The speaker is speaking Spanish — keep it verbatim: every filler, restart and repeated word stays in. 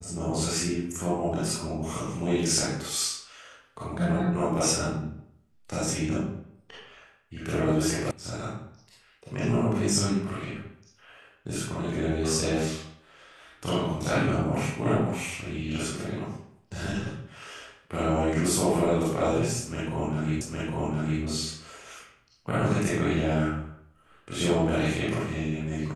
Vamos así, fórmulas como muy exactos, como que no, no pasan tan seguido, y pero las veces que pasa, también uno piensa en porque se supone que debe ser todo lo contrario, amor, puro amor, y resulta que no. Pero incluso fuera de los padres, me con amigos, me con amigos, bueno, gente que ya, pues yo me alejé porque me